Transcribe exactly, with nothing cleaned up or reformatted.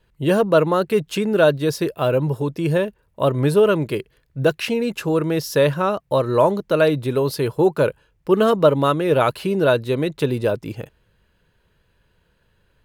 यह बर्मा के चिन राज्य से आरंभ होती है और मिज़ोरम के दक्षिणी छोर में सैहा और लॉंगतलाई जिलों से होकर पुनः बर्मा में राखीन राज्य में चली जाती है।